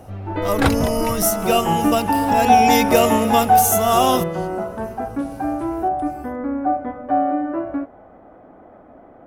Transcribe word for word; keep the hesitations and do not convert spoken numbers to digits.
أبوس قلبك خلي قلبك صاف